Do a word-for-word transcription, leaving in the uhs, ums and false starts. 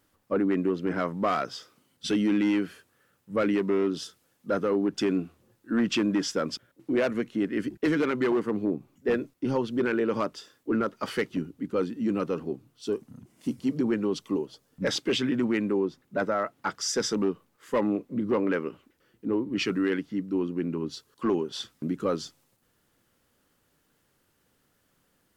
or the windows may have bars. So you leave valuables that are within reaching distance. We advocate, if, if you're going to be away from home, then the house being a little hot will not affect you because you're not at home. So keep the windows closed, especially the windows that are accessible from the ground level. You know, we should really keep those windows closed because